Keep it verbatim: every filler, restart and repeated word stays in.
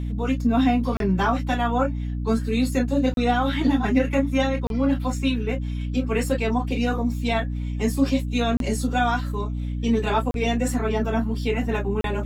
Boric nos ha encomendado esta labor, construir centros de cuidados en la mayor cantidad de comunas posible, y es por eso que hemos querido confiar en su gestión, en su trabajo y en el trabajo que vienen desarrollando las mujeres de la comuna de Los